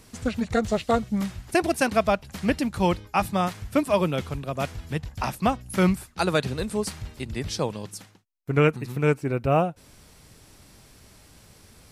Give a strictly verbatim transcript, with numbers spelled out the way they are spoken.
Das nicht ganz verstanden. zehn Prozent Rabatt mit dem Code A F M A, fünf Euro Neukundenrabatt mit A F M A fünf. Alle weiteren Infos in den Shownotes. Ich bin doch jetzt, mhm. ich bin doch jetzt wieder da.